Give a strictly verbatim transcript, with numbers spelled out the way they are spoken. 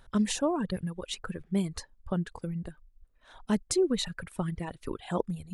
I'm sure I don't know what she could have meant, pondered Clorinda. I do wish I could find out if it would help me any.